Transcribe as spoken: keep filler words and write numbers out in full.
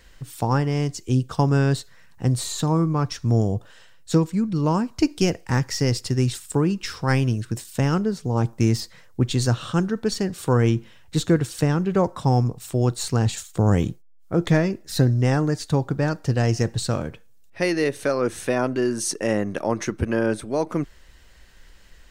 finance, e-commerce, and so much more. So if you'd like to get access to these free trainings with founders like this, which is one hundred percent free, just go to founder.com forward slash free. Okay, so now let's talk about today's episode. Hey there, fellow founders and entrepreneurs. Welcome